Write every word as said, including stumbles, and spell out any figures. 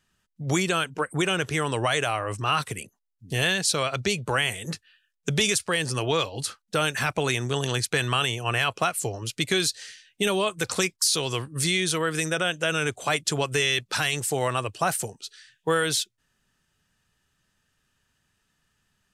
we don't we don't appear on the radar of marketing. Yeah, so a big brand, the biggest brands in the world, don't happily and willingly spend money on our platforms because, you know what, the clicks or the views or everything, they don't they don't equate to what they're paying for on other platforms. Whereas